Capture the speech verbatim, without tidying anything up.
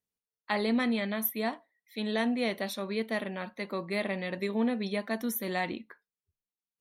Alemania nazia Finlandia eta sobietarren arteko gerren erdigune bilakatu zelarik.